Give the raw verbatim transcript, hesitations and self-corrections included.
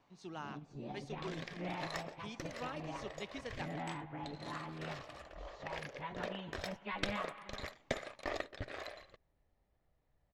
สุราไปสูบบุหรี่ผีที่ร้ายที่สุดในคริสตจักร